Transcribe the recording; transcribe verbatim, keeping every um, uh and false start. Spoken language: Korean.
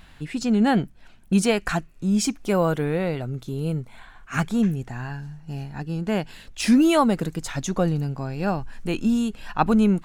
휘진이는 이제 갓 이십 개월을 넘긴 아기입니다. 예, 아기인데 중이염에 그렇게 자주 걸리는 거예요. 근데 이 아버님